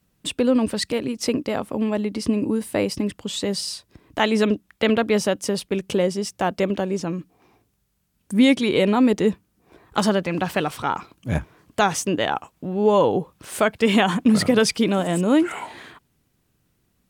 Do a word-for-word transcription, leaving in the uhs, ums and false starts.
spillede nogle forskellige ting der, for hun var lidt i sådan en udfasningsproces. Der er ligesom dem, der bliver sat til at spille klassisk. Der er dem, der ligesom virkelig ender med det. Og så er der dem, der falder fra. Ja. Der er sådan der, wow, fuck det her. Nu skal ja. der ske noget andet, ikke?